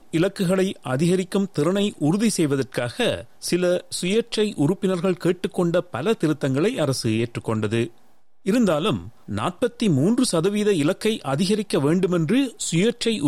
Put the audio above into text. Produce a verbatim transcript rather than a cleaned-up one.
இலக்குகளை அதிகரிக்கும் திறனை உறுதி செய்வதற்காக சில சுயேட்சை உறுப்பினர்கள் கேட்டுக்கொண்ட பல திருத்தங்களை அரசு ஏற்றுக்கொண்டது. இருந்தாலும் நாற்பத்தி மூன்று சதவீத இலக்கை அதிகரிக்க வேண்டுமென்று சுயேட்சை